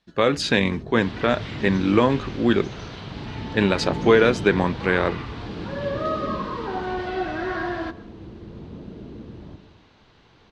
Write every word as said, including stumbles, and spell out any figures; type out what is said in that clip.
El festival se encuentra en Longueuil, en las afueras de Montreal.